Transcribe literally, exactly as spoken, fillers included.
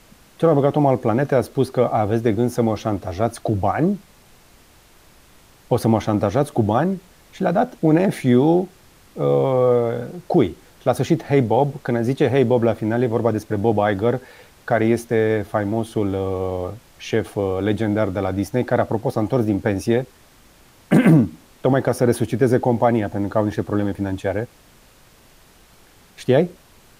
Teodor Băgatom al Planetei a spus că aveți de gând să mă șantajați cu bani? O să mă șantajați cu bani? Și le-a dat un F U uh, cui? Și la sfârșit, Hey Bob, când zice Hey Bob la final, e vorba despre Bob Iger, care este faimosul uh, șef uh, legendar de la Disney, care, apropo, s-a întors din pensie, tocmai ca să resusciteze compania, pentru că au niște probleme financiare. Știai?